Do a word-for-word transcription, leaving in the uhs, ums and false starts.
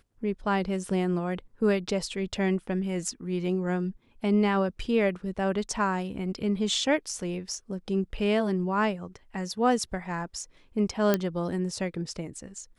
replied his landlord, who had just returned from his reading-room, and now appeared without a tie and in his shirt-sleeves, looking pale and wild, as was, perhaps, intelligible in the circumstances.